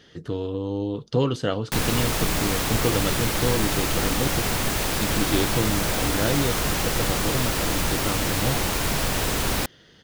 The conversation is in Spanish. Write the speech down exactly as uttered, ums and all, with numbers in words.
Todo, todos los trabajos que he tenido que ver con programación, todos los he hecho remoto, inclusive con Outlier, con esta plataforma, también he trabajado remoto.